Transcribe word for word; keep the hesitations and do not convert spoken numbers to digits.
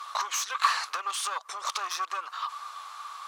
Көпшілік дәл осы қуықтай жерден